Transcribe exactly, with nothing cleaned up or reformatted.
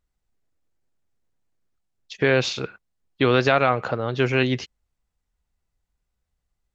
确实，有的家长可能就是一听